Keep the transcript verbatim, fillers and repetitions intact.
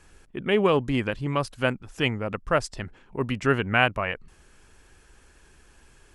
It may well be that he must vent the thing that oppressed him, or be driven mad by it.